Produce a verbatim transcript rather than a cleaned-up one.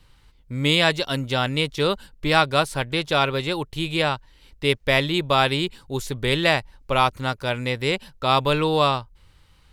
में अज्ज अनजाने च भ्यागा साड्डे चार बजे उट्ठी गेआ ते पैह्‌ली बारी उस बेल्लै प्रार्थना करने दे काबल होआ।